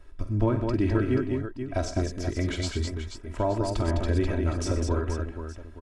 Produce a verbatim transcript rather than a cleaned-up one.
Boy, did he hurt you? Asked Nancy anxiously, for all this time Teddy had not said a word.